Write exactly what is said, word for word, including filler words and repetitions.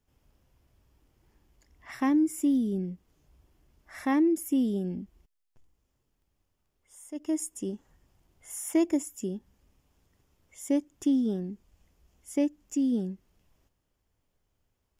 خمسين خمسين sixty sixty ستين ستين